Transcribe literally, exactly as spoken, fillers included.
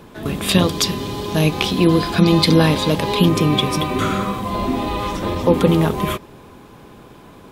It felt like you were coming to life, like a painting just opening up before